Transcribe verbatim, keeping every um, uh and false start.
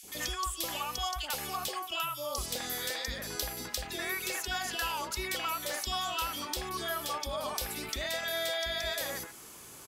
Eu sua boca, fogo pra você. Nem que seja a última pessoa do mundo, eu não vou te querer.